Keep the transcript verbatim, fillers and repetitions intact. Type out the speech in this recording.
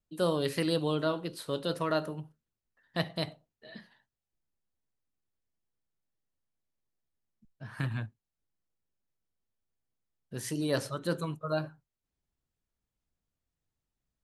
तो इसीलिए बोल रहा हूँ कि सोचो थोड़ा तुम। इसीलिए सोचो तुम थोड़ा।